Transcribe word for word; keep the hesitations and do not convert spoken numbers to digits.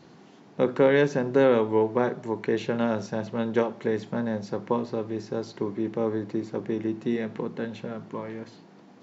A career centre will provide vocational Assessment job placement and support services to people with disabilities and potential employers